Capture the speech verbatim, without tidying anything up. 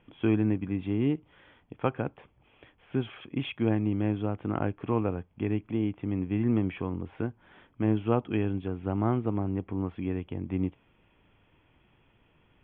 söylenebileceği, fakat sırf iş güvenliği mevzuatına aykırı olarak gerekli eğitimin verilmemiş olması, mevzuat uyarınca zaman zaman yapılması gereken denetlemeler